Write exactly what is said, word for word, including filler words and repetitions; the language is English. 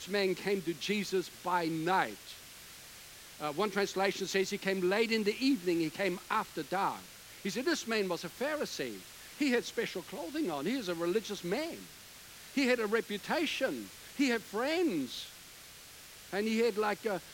man came to Jesus by night. Uh, one translation says he came late in the evening, he came after dark. He said this man was a Pharisee. He had special clothing on. He is a religious man. He had a reputation. He had friends. And he had like a,